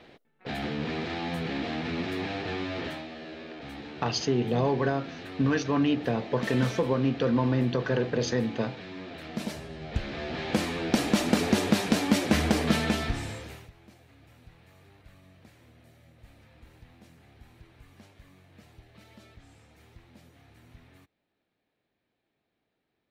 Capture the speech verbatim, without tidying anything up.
Así, la obra no es bonita porque no fue bonito el momento que representa.